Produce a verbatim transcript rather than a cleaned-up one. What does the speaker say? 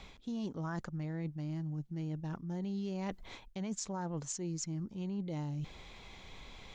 He ain't like a married man with me about money yet, and it's liable to seize him any day.